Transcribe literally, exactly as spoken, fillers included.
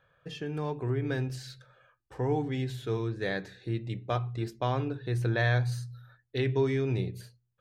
Additional agreements proviso that he disband his less able units.